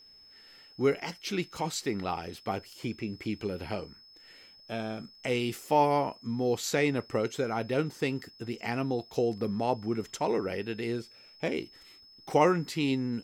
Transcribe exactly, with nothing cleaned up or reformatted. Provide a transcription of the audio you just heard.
We're actually costing lives by keeping people at home. Um, a far more sane approach that I don't think the animal called the mob would have tolerated is, hey, quarantine